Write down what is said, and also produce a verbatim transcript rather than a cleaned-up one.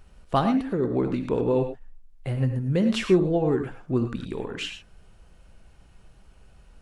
Find her, worthy Bobo, and an immense reward will be yours.